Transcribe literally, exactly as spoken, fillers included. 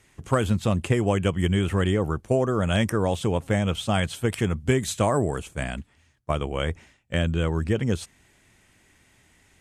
Presence on K Y W News Radio, reporter and anchor, also a fan of science fiction, a big Star Wars fan, by the way. And uh, we're getting us